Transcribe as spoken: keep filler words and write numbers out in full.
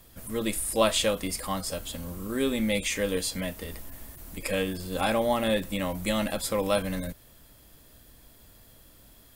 really flesh out these concepts and really make sure they're cemented, because I don't want to, you know, be on episode eleven and then